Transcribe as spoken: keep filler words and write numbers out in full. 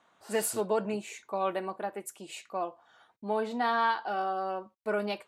ze svobodných škol, demokratických škol. Možná uh, pro něk-